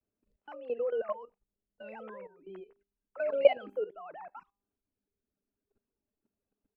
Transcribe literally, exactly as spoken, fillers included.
ถ้ามีรุ่นแล้วแล้วยังไงพี่ก็ยังเรียนหนังสือต่อได้ปะ